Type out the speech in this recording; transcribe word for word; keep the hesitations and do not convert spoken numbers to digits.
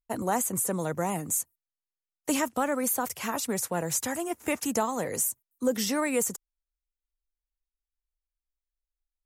and less than similar brands. They have buttery soft cashmere sweaters starting at fifty dollars, luxurious